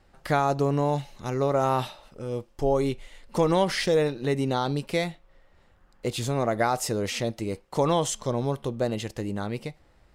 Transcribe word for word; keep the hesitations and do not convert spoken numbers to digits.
accadono, allora eh, puoi conoscere le dinamiche, e ci sono ragazzi, adolescenti che conoscono molto bene certe dinamiche.